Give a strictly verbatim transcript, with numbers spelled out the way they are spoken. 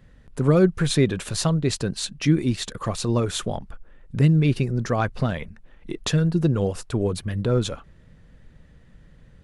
The road proceeded for some distance due east across a low swamp, then meeting in the dry plain, it turned to the north towards Mendoza.